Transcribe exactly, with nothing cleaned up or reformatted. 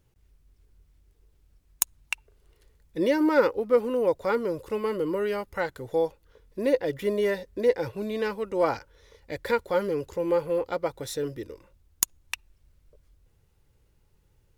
Nneɛma a wobɛhunu wɔ Kwame Nkrumah Memorial Park hɔ ne adwinneɛ ne ahonini ahodoɔ a ɛka Kwame Nkrumah ho abakɔsɛm binom.